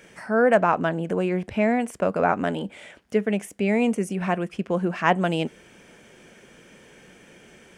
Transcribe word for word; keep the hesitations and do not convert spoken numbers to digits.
heard about money, the way your parents spoke about money, different experiences you had with people who had money. And